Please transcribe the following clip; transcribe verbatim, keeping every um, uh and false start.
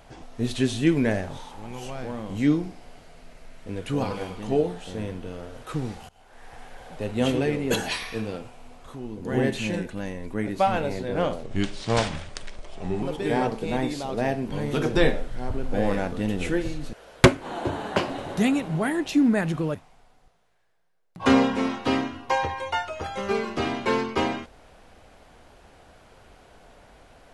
It's just you now. You and the two of them, of course, and uh, cool. That young lady in, in the cool red shirt clan, greatest man. Huh? It's something. The guy with the nice Aladdin paint. Look up there. Born identity. Trees. Dang it! Why aren't you magical like?